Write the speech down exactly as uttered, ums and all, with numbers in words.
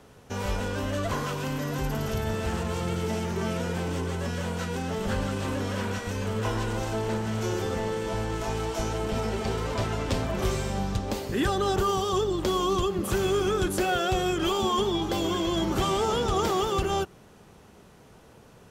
Yanar oldum, tüter oldum.